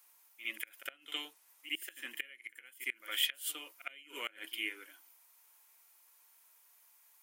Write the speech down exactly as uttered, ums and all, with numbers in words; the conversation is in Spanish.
Mientras tanto, Lisa se entera que Krusty el payaso ha ido a la quiebra.